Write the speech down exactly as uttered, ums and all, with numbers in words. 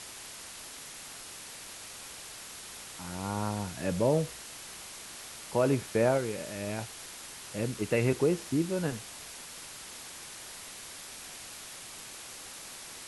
Ah, é bom? Colin Farrell, é, é, ele tá irreconhecível, né?